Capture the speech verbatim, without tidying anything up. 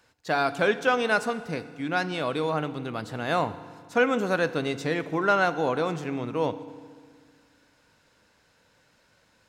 자, 결정이나 선택 유난히 어려워하는 분들 많잖아요. 설문조사를 했더니 제일 곤란하고 어려운 질문으로